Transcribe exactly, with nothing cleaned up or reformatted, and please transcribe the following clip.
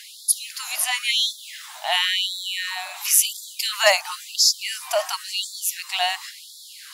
z punktu widzenia e, wizytowego właśnie, to to było niezwykle